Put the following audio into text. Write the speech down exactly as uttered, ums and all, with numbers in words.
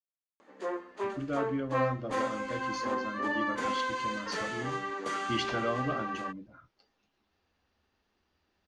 پول در بیاورند و با اندکی سازندگی و تشریک مذهبی پیشنهادها را انجام میدهند.